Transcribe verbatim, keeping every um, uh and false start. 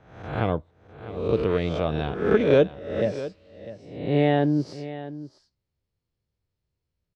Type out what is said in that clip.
I don't know, put the range on that. Pretty good. Yes. And, and